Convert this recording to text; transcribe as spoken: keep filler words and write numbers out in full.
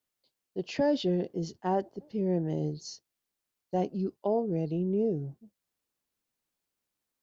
The treasure is at the Pyramids, that you already knew.